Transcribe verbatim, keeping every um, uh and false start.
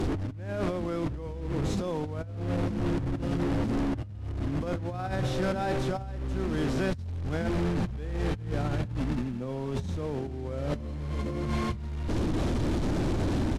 never will go so well. But why should I try to resist when, baby, I know so well?